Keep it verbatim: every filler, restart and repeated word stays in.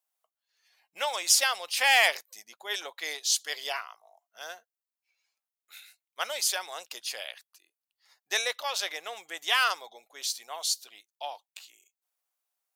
noi siamo certi di quello che speriamo, eh? Ma noi siamo anche certi delle cose che non vediamo con questi nostri occhi.